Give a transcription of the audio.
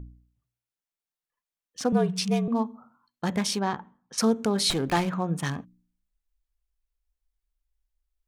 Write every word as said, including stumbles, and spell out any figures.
その一年後、私は曹洞宗大本山